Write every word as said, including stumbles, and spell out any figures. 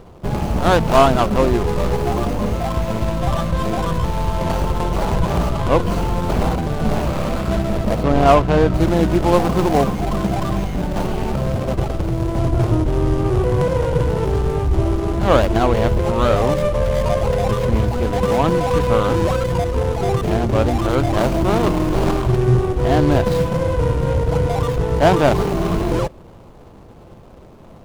Alright, fine, I'll tell you about it. Oops. Definitely allocated too many people over to the wolf. Alright, now we have to grow, which means giving one to her, and letting her cast grow. And this. Fantastic.